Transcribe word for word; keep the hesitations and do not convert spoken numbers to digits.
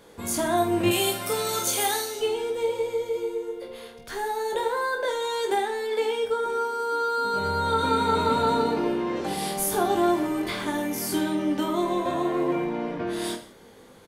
장미꽃 향기는 바람에 날리고 서러운 한숨도